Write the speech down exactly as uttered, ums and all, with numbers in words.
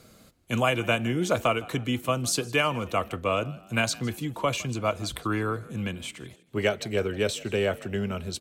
In light of that news, I thought it could be fun to sit down with Doctor Budd and ask him a few questions about his career in ministry. We got together yesterday afternoon on his